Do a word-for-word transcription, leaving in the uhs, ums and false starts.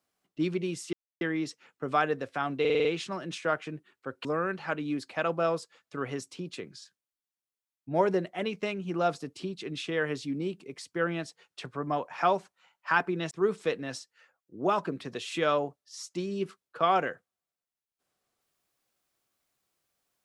D V D series provided the foundational instruction for learned how to use kettlebells through his teachings. More than anything, he loves to teach and share his unique experience to promote health, happiness through fitness. Welcome to the show, Steve Cotter.